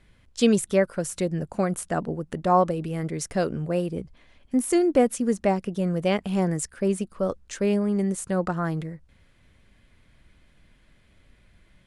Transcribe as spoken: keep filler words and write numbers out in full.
Jimmy Scarecrow stood in the corn stubble with the doll baby under his coat and waited, and soon Betsy was back again with Aunt Hannah's crazy quilt trailing in the snow behind her.